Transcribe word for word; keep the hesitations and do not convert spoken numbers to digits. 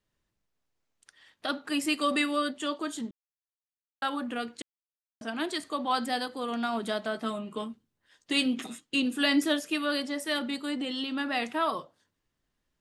तब किसी को भी वो जो कुछ वो ड्रग था ना, जिसको बहुत ज्यादा कोरोना हो जाता था उनको, तो इन इन्फ्लुएंसर्स की वजह से अभी कोई दिल्ली में बैठा हो